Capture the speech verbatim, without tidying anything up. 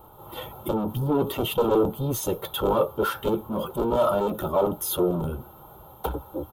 Im Biotechnologiesektor besteht noch immer eine Grauzone.